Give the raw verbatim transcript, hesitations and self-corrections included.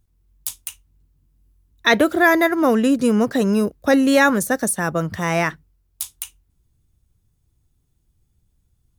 A duk ranar Maulidi mukan yi kwalliya mu saka sabon kaya.